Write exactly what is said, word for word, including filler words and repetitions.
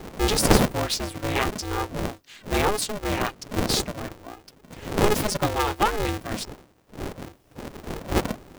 Just as forces react in our world, they also react in the story world, or the physical law of our universe.